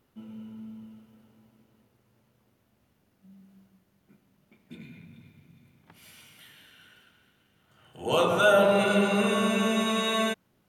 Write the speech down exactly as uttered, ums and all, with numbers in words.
وذن